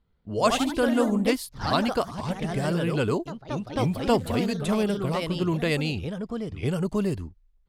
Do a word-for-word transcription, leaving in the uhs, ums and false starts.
వాషింగ్టన్లో ఉండే స్థానిక ఆర్ట్ గ్యాలరీలలో ఇంత వైవిధ్యమైన కళాకృతులు ఉంటాయని నేను అనుకోలేదు.